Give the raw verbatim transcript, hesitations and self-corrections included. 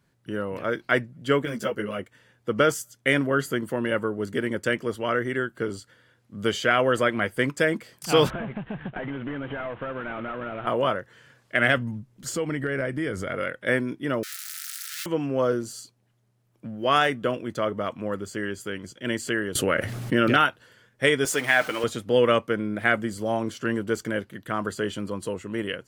You know, yeah. I, I jokingly tell people, like, the best and worst thing for me ever was getting a tankless water heater, because the shower is like my think tank. So oh. like, I can just be in the shower forever now, not run out of hot water. And I have so many great ideas out of there. And, you know, one of them was, why don't we talk about more of the serious things in a serious way? You know, yeah. not, hey, this thing happened, let's just blow it up and have these long string of disconnected conversations on social media.